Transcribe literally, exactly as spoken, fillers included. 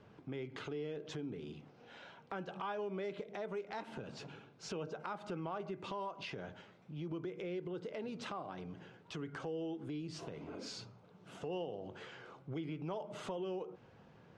made clear to me, and I will make every effort so that after my departure you will be able at any time to recall these things. For we did not follow